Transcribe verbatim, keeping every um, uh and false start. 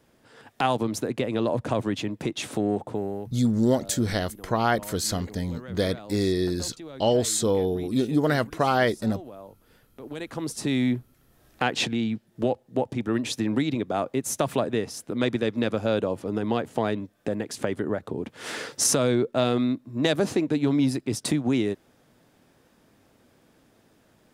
albums that are getting a lot of coverage in Pitchfork or... You want to have pride for something that is also... You, you want to have pride in a... But when it comes to actually what, what people are interested in reading about, it's stuff like this that maybe they've never heard of and they might find their next favorite record. So um, never think that your music is too weird.